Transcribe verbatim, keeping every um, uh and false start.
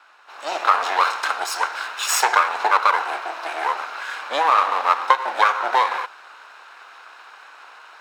いい感じがあったんですが、密かに開かれていくっていうような、今の全く逆で、